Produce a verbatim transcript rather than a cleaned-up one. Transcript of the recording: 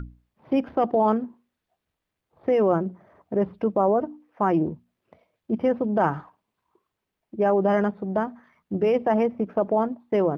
Six upon seven raise to power five. इथे सुद्धा या उदाहरणात सुद्धा बेस आहे सिक्स अपॉन सेवन.